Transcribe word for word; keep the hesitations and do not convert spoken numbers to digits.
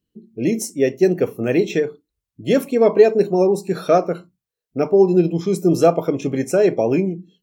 лиц и оттенков в наречиях, девки в опрятных малорусских хатах, наполненных душистым запахом чабреца и полыни,